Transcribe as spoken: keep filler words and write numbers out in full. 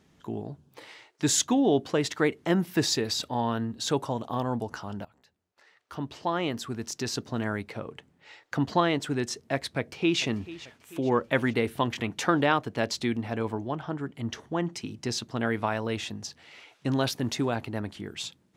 school, the school placed great emphasis on so-called honorable conduct, compliance with its disciplinary code, compliance with its expectation for everyday functioning. Turned out that that student had over one hundred twenty disciplinary violations in less than two academic years.